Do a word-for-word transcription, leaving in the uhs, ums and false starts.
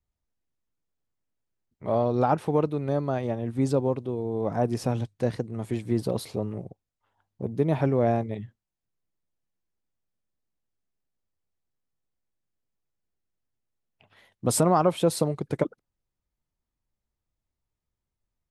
اه، اللي عارفه برضو ان هي ما يعني الفيزا برضو عادي سهلة تاخد، ما فيش فيزا اصلا و... والدنيا حلوة يعني. بس انا ما اعرفش لسه، ممكن تكلم.